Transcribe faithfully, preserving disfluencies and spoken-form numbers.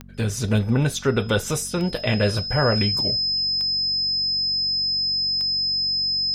as an administrative assistant and as a paralegal.